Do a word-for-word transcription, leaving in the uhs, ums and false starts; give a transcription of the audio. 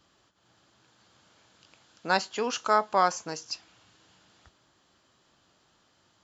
настюшка опасность